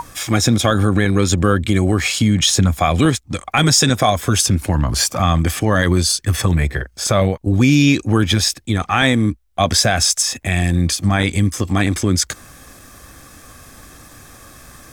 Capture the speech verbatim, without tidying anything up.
My cinematographer, Rand Rosenberg, you know, we're huge cinephiles. We're, I'm a cinephile first and foremost, um, before I was a filmmaker. So we were just, you know, I'm obsessed, and my influ- my influence